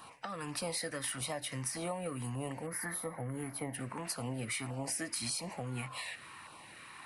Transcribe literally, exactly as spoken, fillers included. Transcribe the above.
奥能建设的属下全资拥有营运公司是鸿业建筑工程有限公司及新鸿业。